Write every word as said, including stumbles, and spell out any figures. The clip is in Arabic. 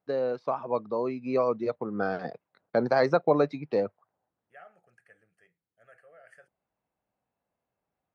صاحبك ده ييجي يقعد ياكل معاك، كانت عايزاك والله تيجي تاكل. يا عم كنت كلمتني، أنا كواقع خالتي